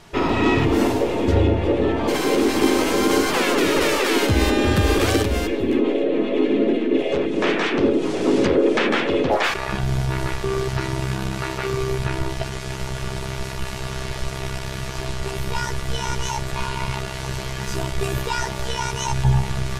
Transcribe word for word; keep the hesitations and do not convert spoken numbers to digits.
Check this out, get it.